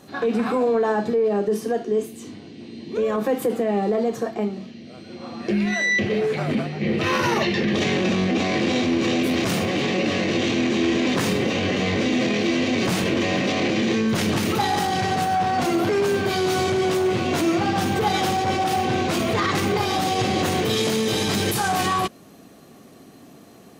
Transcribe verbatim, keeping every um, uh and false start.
Et du coup, on l'a appelé uh, The Slot List. Et en fait, c'était la lettre N.